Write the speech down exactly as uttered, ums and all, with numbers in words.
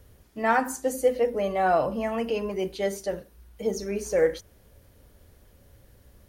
Not specifically, no. He only gave me the gist of his research.